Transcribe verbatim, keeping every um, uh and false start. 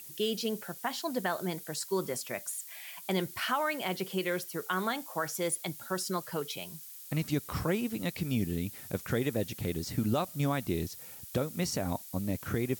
engaging professional development for school districts, and empowering educators through online courses and personal coaching. And if you're craving a community of creative educators who love new ideas, don't miss out on their Creative